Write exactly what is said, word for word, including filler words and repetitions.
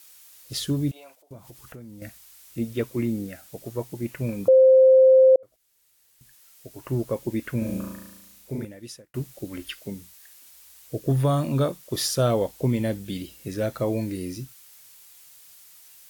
Essuubi ly'enkuba okutonnya lijja kulinnya okuva ku bitundu okutuuka ku bitundu kkumi na bisatu ku buli kikumi. Okuva nga ku ssaawa kkumi na bbiri ez'akawungeezi